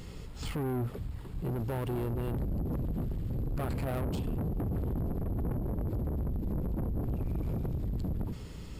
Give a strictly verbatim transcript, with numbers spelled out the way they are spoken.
through in the body and then back out.